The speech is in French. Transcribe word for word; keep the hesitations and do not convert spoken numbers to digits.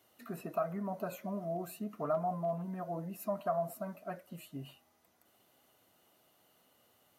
Est-ce que cette argumentation vaut aussi pour l'amendement numéro huit cent quarante-cinq rectifié ?